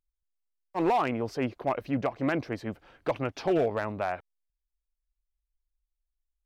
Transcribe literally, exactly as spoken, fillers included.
Online you'll see quite a few documentaries who've gotten a tour around there.